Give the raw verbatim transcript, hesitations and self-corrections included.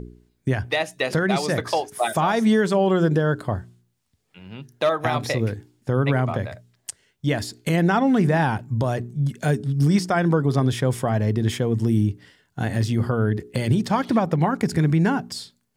Yeah. That's, that's, thirty-six. That was the Colts. Five, five years older than Derek Carr. Mm-hmm. Third round Absolutely. pick. Third Think round pick. That. Yes. And not only that, but uh, Lee Steinberg was on the show Friday. I did a show with Lee, uh, as you heard, and he talked about the market's going to be nuts.